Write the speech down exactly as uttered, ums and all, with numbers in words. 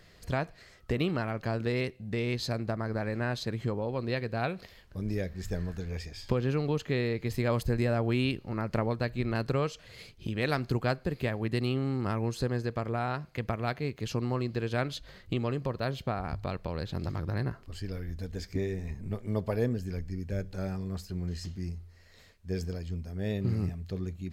Estrat. Tenim a l'alcalde de Santa Magdalena, Sergio Bou. Bon dia, què tal? Bon dia, Cristian, moltes gràcies. Pues és un gust que, que estiga vostè el dia d'avui, una altra volta aquí amb nosaltres. I bé, l'hem trucat perquè avui tenim alguns temes de parlar que parlar que, que són molt interessants i molt importants pel poble de Santa Magdalena. Pues sí, la veritat és que no, no parem, és dir, l'activitat al nostre municipi des de l'Ajuntament mm. i amb tot l'equip